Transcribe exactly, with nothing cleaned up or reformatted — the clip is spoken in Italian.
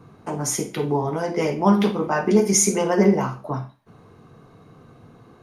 È un assetto buono ed è molto probabile che si beva dell'acqua.